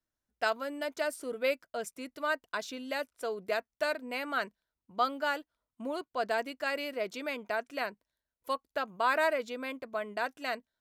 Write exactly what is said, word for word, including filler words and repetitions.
एकावन्नच्या सुरवेक अस्तित्वांत आशिल्ल्या चौद्यात्तर नेमान बंगाल मूळ पदाधिकारी रेजिमेंटांतल्यान फकत बारा रेजिमेंट बंडांतल्यान